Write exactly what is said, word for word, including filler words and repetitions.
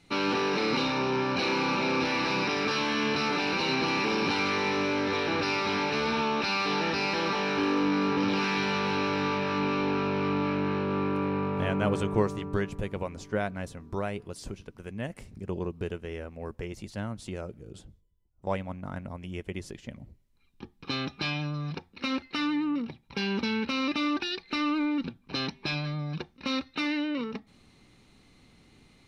And that was, of course, the bridge pickup on the Strat, nice and bright. Let's switch it up to the neck, get a little bit of a uh, more bassy sound, see how it goes. Volume on nine on the E F eighty-six channel.